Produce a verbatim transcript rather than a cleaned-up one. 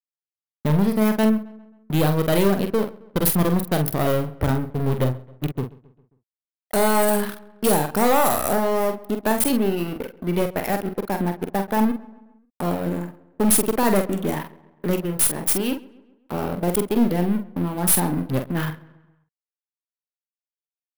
Yang mau saya tanyakan, di anggota dewan itu terus merumuskan soal peran pemuda itu. Uh, ya kalau uh, kita sih di di D P R itu karena kita kan uh, fungsi kita ada tiga, legislasi, uh, budgeting dan pengawasan. Ya. Nah